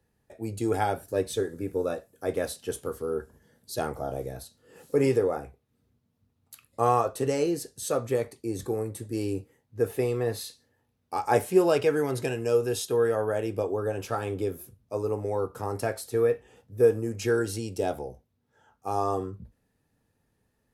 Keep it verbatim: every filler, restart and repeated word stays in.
We do have like certain people that I guess just prefer SoundCloud, I guess. But either way, uh, today's subject is going to be the famous, I feel like everyone's going to know this story already, but we're going to try and give a little more context to it. The New Jersey Devil. Um,